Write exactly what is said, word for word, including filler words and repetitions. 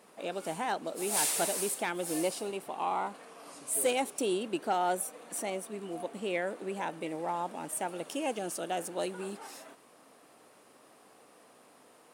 able to help, but we had put up these cameras initially for our safety, because since we moved up here, we have been robbed on several occasions, so that's why we